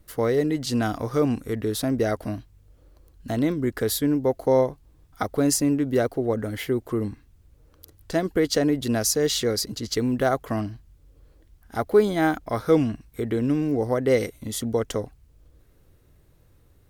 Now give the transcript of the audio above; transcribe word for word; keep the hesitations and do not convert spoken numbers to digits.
Forɔeɛ no gyina ɔha mu aduɔson baako. Na ne mmirikasu no bɔkɔ akwansin du baako wɔ dɔnhwere kurom. Temperature no gyina Celsius nkyekyɛmu du akron. Akonnwa ɔha mu aduonum wɔ hɔ dɛ nsubɔtɔ.